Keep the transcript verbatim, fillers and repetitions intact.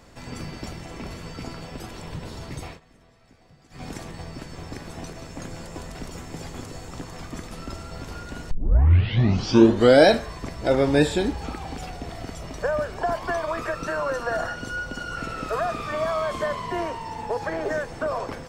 So bad? Have a mission? There was nothing we could do in there. The rest of the L S S D will be here soon.